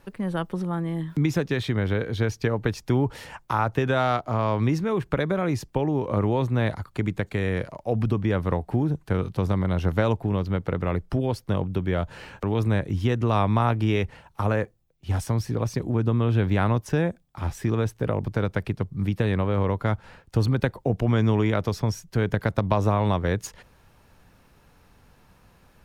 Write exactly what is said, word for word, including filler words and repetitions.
Pekne za pozvanie. My sa tešíme, že, že ste opäť tu. A teda my sme už preberali spolu rôzne ako keby také obdobia v roku. To, to znamená, že Veľkú noc sme prebrali, pôstne obdobia, rôzne jedlá, mágie, ale ja som si vlastne uvedomil, že Vianoce a Silvester, alebo teda takéto vítanie Nového roka, to sme tak opomenuli a to, som, to je taká tá bazálna vec.